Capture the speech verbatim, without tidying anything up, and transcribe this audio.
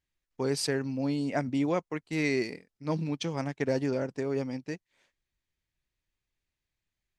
puede ser muy ambigua porque no muchos van a querer ayudarte, obviamente.